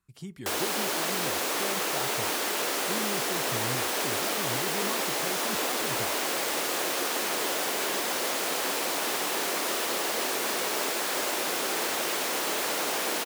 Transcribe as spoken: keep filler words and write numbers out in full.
to keep your business running at Stamps dot com. Seamlessly connect with every major marketplace and shopping cart.